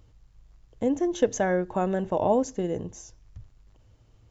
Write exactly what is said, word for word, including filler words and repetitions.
Internships are a requirement for all students